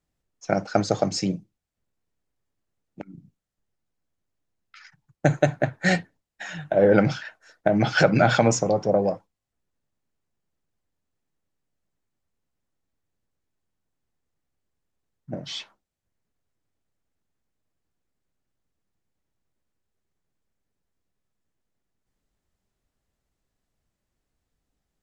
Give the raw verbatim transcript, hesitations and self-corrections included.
سنة خمسة وخمسين. أيوة، لما لما خدناها خمس مرات ورا بعض. ماشي.